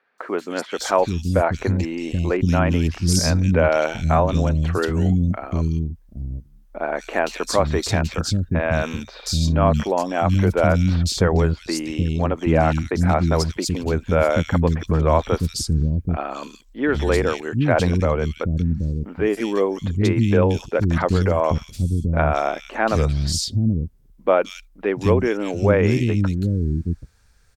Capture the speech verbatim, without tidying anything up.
who was the Minister of Health back in the late nineties, and uh, Alan went through um, uh, cancer, prostate cancer, and not long after that, there was the one of the acts they passed. And I was speaking with uh, a couple of people in his office. Um, years later, we were chatting about it, but they wrote a bill that covered off uh, cannabis, but they wrote it in a way. They,